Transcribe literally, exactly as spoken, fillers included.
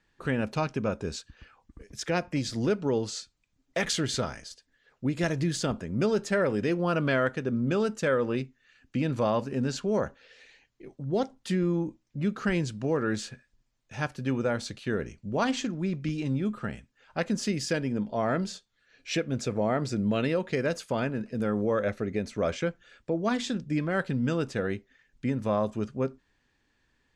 Crane, I've talked about this. It's got these liberals exercised. We got to do something. Militarily, they want America to militarily be involved in this war. What do Ukraine's borders have to do with our security? Why should we be in Ukraine? I can see sending them arms, shipments of arms and money. Okay, that's fine in, in their war effort against Russia. But why should the American military be involved with what